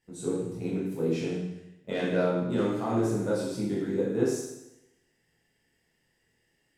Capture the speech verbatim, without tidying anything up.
and so contain inflation. And um, you know, economists and investors seem to agree that this